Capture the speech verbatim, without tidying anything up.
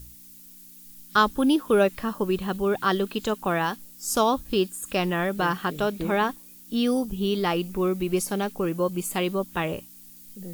আপুনি সুৰক্ষা সুবিধাবোৰ আলোকিত কৰা ছ ফিট স্কেনাৰ বা হাতত ধৰা ইউ ভি লাইটবোৰ বিবেচনা কৰিব বিচাৰিব পাৰে।